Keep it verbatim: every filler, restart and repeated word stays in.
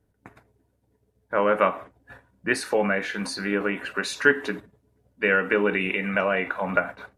However, this formation severely restricted their ability in melee combat.